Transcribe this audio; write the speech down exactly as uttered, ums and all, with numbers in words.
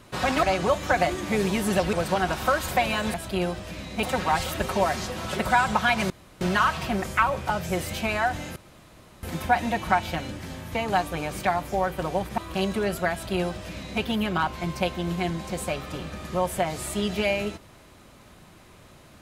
Will Privet, who uses a wheel, was one of the first fans rescue to rush the court. The crowd behind him knocked him out of his chair and threatened to crush him. Jay Leslie, a star forward for the Wolfpack, came to his rescue, picking him up and taking him to safety. Will says C J